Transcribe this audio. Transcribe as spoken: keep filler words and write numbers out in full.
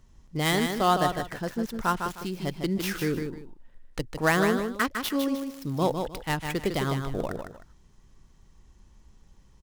Nan saw that her cousin's prophecy had been true. The ground actually smoked after the downpour.